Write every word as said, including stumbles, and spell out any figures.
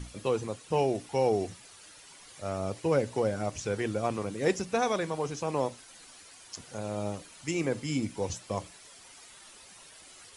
ja toisena Toukou, ää, Toekoe F C, Ville Annonen. Ja itse asiassa tähän väliin mä voisin sanoa ää, viime viikosta,